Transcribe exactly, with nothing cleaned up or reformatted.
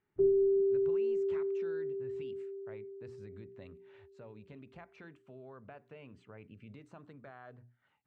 The police captured the thief, right? This is a good thing. So you can be captured for bad things, right? If you did something bad,